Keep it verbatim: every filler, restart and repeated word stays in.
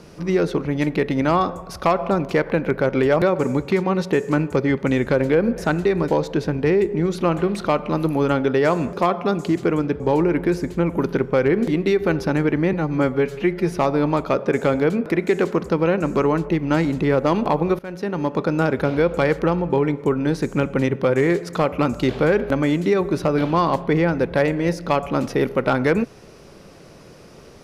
உறுதியாக சொல்கிறீங்கன்னு கேட்டிங்கன்னா ஸ்காட்லாந்து கேப்டன் இருக்கார் இல்லையா, அவர் முக்கியமான ஸ்டேட்மெண்ட் பதிவு பண்ணியிருக்காருங்க. சண்டே ஃபர்ஸ்ட் சண்டே நியூசிலாண்டும் ஸ்காட்லாந்தும் மோதுறாங்க இல்லையா, ஸ்காட்லாந்து கீப்பர் வந்து பவுலருக்கு சிக்னல் கொடுத்திருப்பாரு. இந்திய ஃபேன்ஸ் அனைவருமே நம்ம வெற்றிக்கு சாதகமாக காத்திருக்காங்க. கிரிக்கெட்டை பொறுத்தவரை நம்பர் ஒன் டீம்னா இந்தியா தான், அவங்க ஃபேன்ஸே நம்ம பக்கம் தான் இருக்காங்க, பயப்படாம பவுலிங் போடுன்னு சிக்னல் பண்ணியிருப்பாரு ஸ்காட்லாந்து கீப்பர். நம்ம இந்தியாவுக்கு சாதகமாக அப்பயே அந்த டைமே ஸ்காட்லாந்து செயல்பட்டாங்க.